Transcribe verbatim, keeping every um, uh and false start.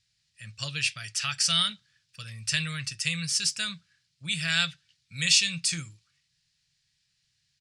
and published by Toxon for the Nintendo Entertainment System, we have Mission two.